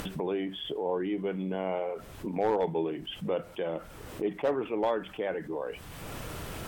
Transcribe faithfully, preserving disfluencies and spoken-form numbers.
beliefs or even uh, moral beliefs, but uh, it covers a large category.